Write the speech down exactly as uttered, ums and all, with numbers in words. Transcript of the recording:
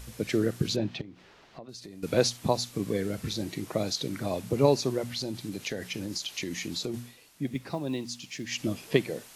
but you're representing, obviously in the best possible way, representing Christ and God, but also representing the church and institution. So you become an institutional figure.